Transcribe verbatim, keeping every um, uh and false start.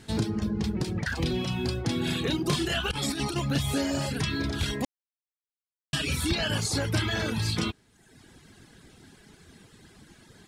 en donde habrás de tropezar por acariciar a Satanás.